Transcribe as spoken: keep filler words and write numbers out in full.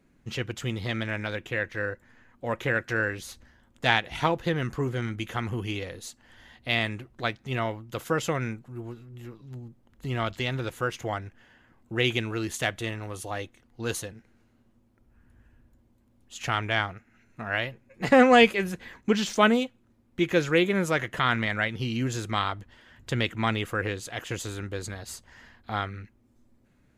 between him and another character or characters that help him improve him and become who he is. And like, you know, the first one, you know, at the end of the first one, Reagan really stepped in and was like, listen, just calm down. All right. And like, it's, which is funny because Reagan is like a con man, right? And he uses mob to make money for his exorcism business. Um,